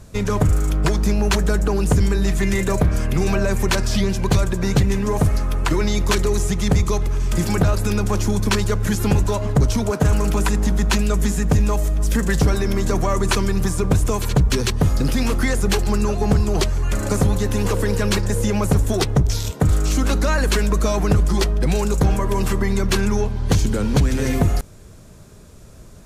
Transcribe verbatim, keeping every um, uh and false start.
it up. Who think me woulda done, see me living it up. Know my life woulda changed because the beginning rough. Don't need cause those Ziggy big up. If my dogs don't never true to me, a priest to my gut. But through a time when positivity not visit enough. Spiritually me a war with some invisible stuff. Yeah, them think me crazy but me know what me know. Cause who you think a friend can be the same as a foe? Shoulda call a friend because we no grow. Them only come around to bring you below. You shoulda know in you.